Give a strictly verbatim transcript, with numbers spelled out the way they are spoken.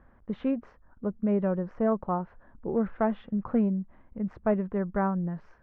The sheets looked made out of sailcloth, but were fresh and clean in spite of their brownness.